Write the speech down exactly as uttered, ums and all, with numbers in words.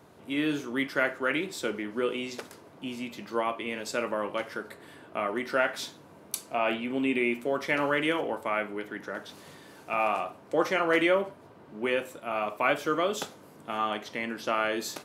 is retract ready, so it'd be real easy easy to drop in a set of our electric uh, retracts. Uh, you will need a four channel radio or five with retracts. Uh, four channel radio with uh, five servos, uh, like standard size